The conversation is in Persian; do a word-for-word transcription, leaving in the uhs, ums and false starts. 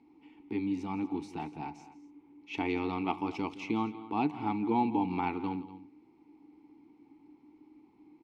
به میزان گسترده است. شیادان و قاچاقچیان باید همگام با مردم